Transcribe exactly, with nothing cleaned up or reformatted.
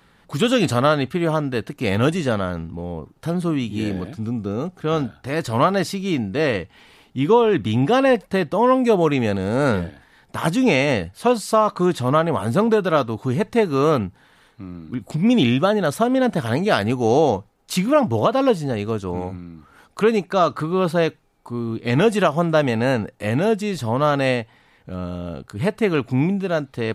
구조적인 전환이 필요한데 특히 에너지 전환, 뭐 탄소 위기, 예. 뭐 등등등 그런 예. 대전환의 시기인데 이걸 민간한테 떠넘겨 버리면은 예. 나중에 설사 그 전환이 완성되더라도 그 혜택은 음. 국민 일반이나 서민한테 가는 게 아니고 지금랑 뭐가 달라지냐 이거죠. 음. 그러니까 그것에 그 에너지라고 한다면은 에너지 전환의 어, 그 혜택을 국민들한테